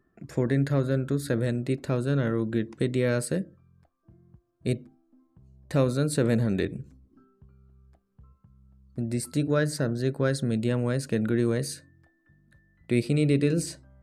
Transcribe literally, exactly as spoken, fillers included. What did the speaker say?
fourteen thousand to seventy thousand আৰু grade pay দিয়া আছে eight thousand seven hundred district wise subject wise medium wise category wise তো এইখিনি details